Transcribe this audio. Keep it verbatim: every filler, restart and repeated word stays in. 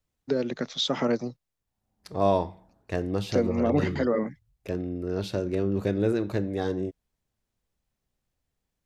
ده اللي كانت في الصحراء دي. اه، كان مشهد كان معمول جامد. حلو قوي. كان مشهد جامد، وكان لازم كان يعني